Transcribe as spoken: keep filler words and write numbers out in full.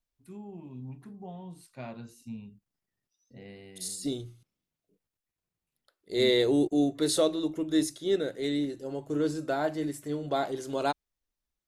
muito, muito bons, cara, assim. É, Sim. É, e o, o pessoal do, do Clube da Esquina, ele é uma curiosidade, eles têm um bar, eles moravam